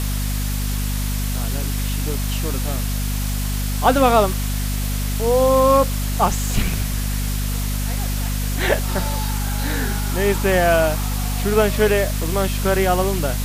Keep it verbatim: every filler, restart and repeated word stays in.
Hala üç kişi dört kişi orada, tamam. Hadi bakalım. Hop. As. Neyse ya. Şuradan şöyle o zaman şu karıyı alalım da.